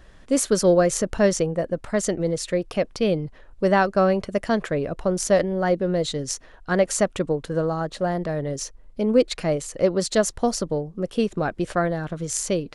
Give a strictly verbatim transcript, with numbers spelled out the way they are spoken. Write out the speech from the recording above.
This was always supposing that the present ministry kept in, without going to the country, upon certain labour measures unacceptable to the large landowners, in which case it was just possible Macheath might be thrown out of his seat.